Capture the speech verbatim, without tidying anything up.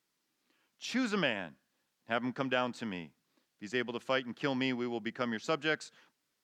Choose a man, have him come down to me. If he's able to fight and kill me, we will become your subjects.